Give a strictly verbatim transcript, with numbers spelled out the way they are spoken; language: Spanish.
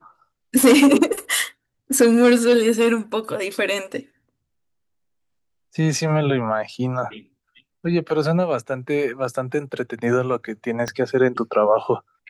Sí, su humor suele ser un poco diferente. Sí, sí me lo imagino. Oye, pero suena bastante, bastante entretenido lo que tienes que hacer en tu trabajo.